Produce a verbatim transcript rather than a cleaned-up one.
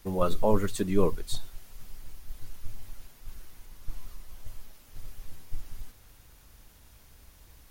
and was ordered to deorbit.